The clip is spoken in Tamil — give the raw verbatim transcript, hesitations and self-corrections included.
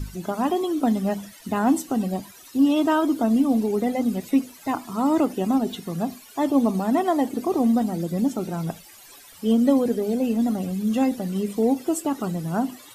கார்டனிங் பண்ணுங்கள், டான்ஸ் பண்ணுங்கள், ஏதாவது பண்ணி உங்கள் உடலை நீங்கள் ஃபிட்டாக ஆரோக்கியமாக வச்சுக்கோங்க. அது உங்கள் மனநலத்திற்கும் ரொம்ப நல்லதுன்னு சொல்கிறாங்க. எந்த ஒரு வேலையும் நம்ம என்ஜாய் பண்ணி ஃபோக்கஸ்டாக பண்ணினா